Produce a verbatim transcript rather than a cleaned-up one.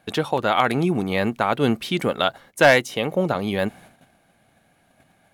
之后的二零一五年，达顿批准了在前工党议员